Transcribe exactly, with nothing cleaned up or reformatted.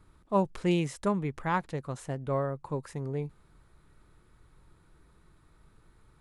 Oh, please, don't be practical, said Dora coaxingly.